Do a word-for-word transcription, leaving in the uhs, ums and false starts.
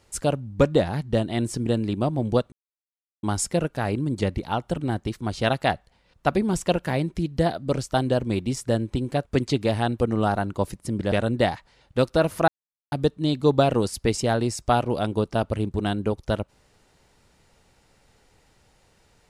Masker bedah dan N sembilan puluh lima membuat masker kain menjadi alternatif masyarakat. Tapi masker kain tidak berstandar medis dan tingkat pencegahan penularan covid sembilan belas rendah. Dokter Frans Abednego Barus, spesialis paru anggota Perhimpunan Dokter